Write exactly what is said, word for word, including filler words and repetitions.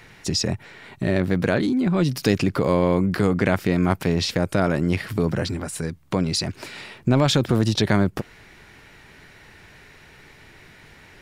się wybrali. Nie chodzi tutaj tylko o geografię, mapy świata, ale niech wyobraźnia was poniesie. Na wasze odpowiedzi czekamy po